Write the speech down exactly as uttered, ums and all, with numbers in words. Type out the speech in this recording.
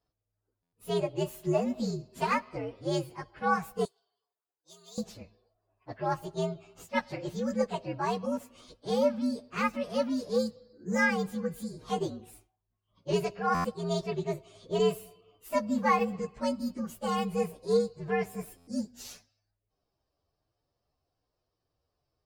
say that this lengthy chapter is acrostic in nature, acrostic in structure. If you would look at your Bibles, every after every eight lines you would see headings. It is acrostic in nature because it is subdivided into twenty-two stanzas, eight verses each.